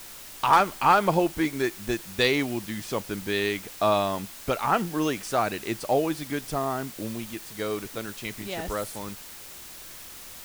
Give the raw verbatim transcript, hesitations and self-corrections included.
I'm I'm hoping that, that they will do something big, um, but I'm really excited. It's always a good time when we get to go to Thunder Championship yes. Wrestling.